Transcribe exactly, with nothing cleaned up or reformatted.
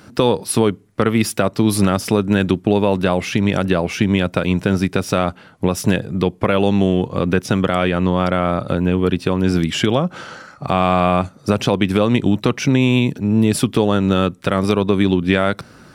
To svoj prvý status následne duploval ďalšími a ďalšími a tá intenzita sa vlastne do prelomu decembra a januára neuveriteľne zvýšila. A začal byť veľmi útočný. Nie sú to len transrodoví ľudia.